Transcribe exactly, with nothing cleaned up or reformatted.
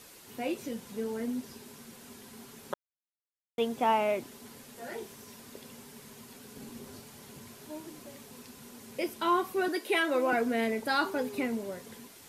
Faces, villains. I'm getting tired. Nice. It's all for the camera work, man. It's all for the camera work.